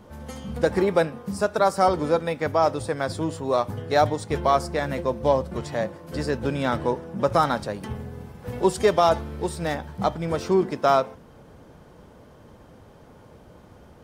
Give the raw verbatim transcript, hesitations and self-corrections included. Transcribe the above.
तकरीबन सत्रह साल गुजरने के बाद उसे महसूस हुआ कि अब उसके पास कहने को बहुत कुछ है जिसे दुनिया को बताना चाहिए। उसके बाद उसने अपनी मशहूर किताब